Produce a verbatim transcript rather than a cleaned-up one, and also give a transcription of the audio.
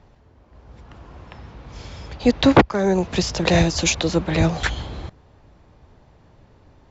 youtube coming представляется что заболел